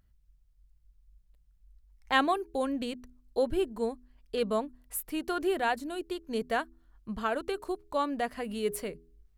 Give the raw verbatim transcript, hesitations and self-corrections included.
এমন পণ্ডিত, অভিজ্ঞ এবং স্থিতধী রাজনৈতিক নেতা ভারতে খুব কম দেখা গিয়েছে